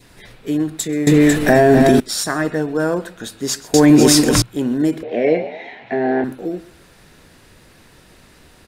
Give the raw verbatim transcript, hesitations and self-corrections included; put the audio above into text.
into uh, the cyber world, because this coin is in mid-air. Um,